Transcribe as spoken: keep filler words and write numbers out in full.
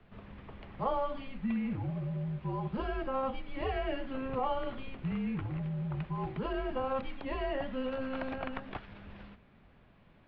Arrivé au bord de la rivière, arrivé au bord de la rivière.